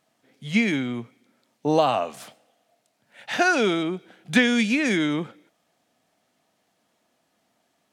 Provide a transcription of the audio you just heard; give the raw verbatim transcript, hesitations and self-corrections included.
you love? Who do you